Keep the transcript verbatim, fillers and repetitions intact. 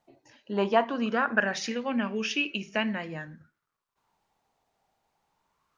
Lehiatu dira Brasilgo nagusi izan nahian.